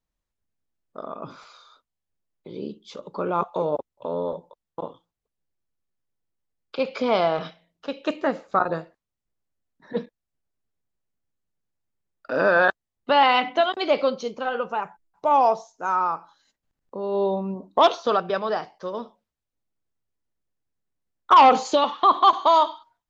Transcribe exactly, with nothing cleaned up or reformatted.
uh, riccio con la O, O, O. Che che è? Che, che te fare? Eh, Aspetta, non mi devi concentrare, lo fai apposta. Um, orso l'abbiamo detto? Orso!